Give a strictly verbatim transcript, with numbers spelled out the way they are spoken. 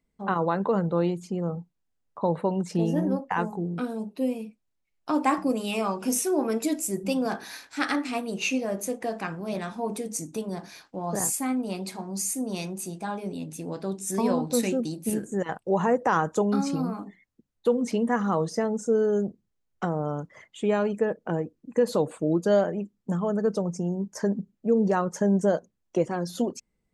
啊，哦，玩过很多乐器了，口风可是琴、如果，打鼓。嗯，对，哦，打鼓你也有，可是我们就指定了，他安排你去了这个岗位，然后就指定了我是啊，三年，从四年级到六年级，我都只哦，有吹都是笛子。笛子啊，我还打中琴，嗯，中琴它好像是呃需要一个呃一个手扶着，一然后那个中琴撑用腰撑着给它竖起，